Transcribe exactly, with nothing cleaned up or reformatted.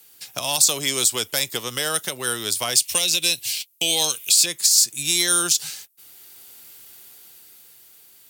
Also, he was with Bank of America, where he was vice president for six years.